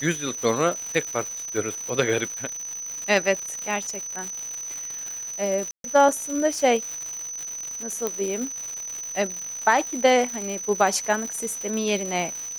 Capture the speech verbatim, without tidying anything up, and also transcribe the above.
yüz yıl sonra tek part istiyoruz. O da garip. Evet, gerçekten. Eee, burada aslında şey, nasıl diyeyim? Eee, belki de hani bu başkanlık sistemi yerine